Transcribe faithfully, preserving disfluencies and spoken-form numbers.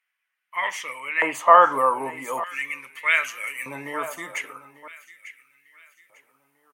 Also, an Ace Hardware will be opening in the plaza in the near future.